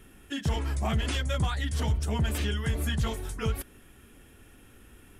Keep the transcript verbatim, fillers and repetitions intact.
Each up, I me name them a each up. Show me skill wins each up. Blood